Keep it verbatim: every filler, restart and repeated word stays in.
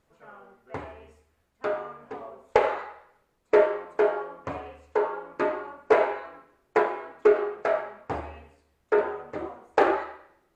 tone bass, tone hold flat, tone tone bass, tone hold down, down tone tone bass, tone hold flat,